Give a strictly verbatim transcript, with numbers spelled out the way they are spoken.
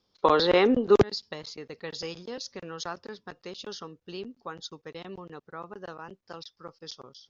Disposem d'una espècie de caselles que nosaltres mateixos omplim quan superem una prova davant els professors.